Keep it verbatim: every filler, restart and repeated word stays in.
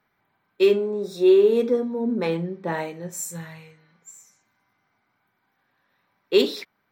in jedem Moment deines Seins. Ich